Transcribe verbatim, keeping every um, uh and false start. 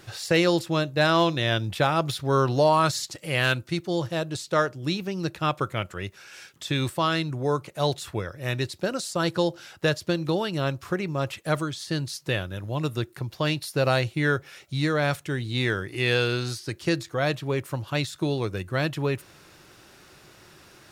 sales went down and jobs were lost, and people had to start leaving the copper country to find work elsewhere. And it's been a cycle that's been going on pretty much ever since then. And one of the complaints that I hear year after year is the kids graduate from high school or they graduate